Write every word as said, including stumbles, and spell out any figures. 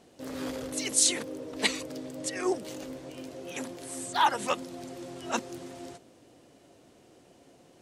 Did you do, you son of a...